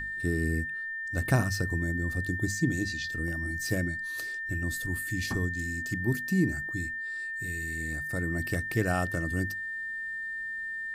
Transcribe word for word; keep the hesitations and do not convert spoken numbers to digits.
che da casa, come abbiamo fatto in questi mesi, ci troviamo insieme nel nostro ufficio di Tiburtina, qui eh, a fare una chiacchierata, naturalmente